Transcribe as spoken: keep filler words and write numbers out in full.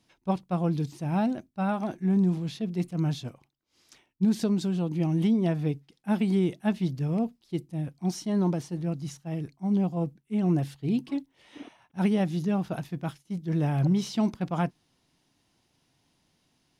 porte-parole de Tsahal, par le nouveau chef d'état-major. Nous sommes aujourd'hui en ligne avec Aryeh Avidor, qui est un ancien ambassadeur d'Israël en Europe et en Afrique. Aryeh Avidor a fait partie de la mission préparatoire